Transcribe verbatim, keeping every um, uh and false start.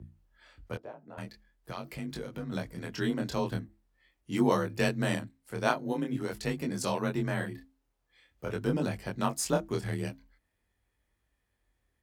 But that night God came to Abimelech in a dream and told him, "You are a dead man, for that woman you have taken is already married." But Abimelech had not slept with her yet.